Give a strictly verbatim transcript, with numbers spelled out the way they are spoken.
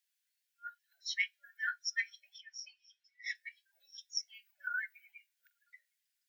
Aus wettbewerbsrechtlicher Sicht spricht nichts gegen eine Elektrode.